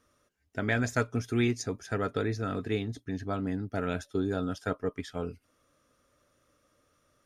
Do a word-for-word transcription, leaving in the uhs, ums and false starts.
També han estat construïts observatoris de neutrins principalment per a l'estudi del nostre propi Sol.